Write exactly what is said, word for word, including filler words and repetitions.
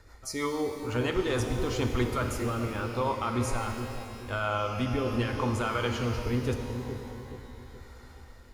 že nebude zbytočne plytvať silami na to, aby sa uh, vybil v nejakom záverečnom šprinte.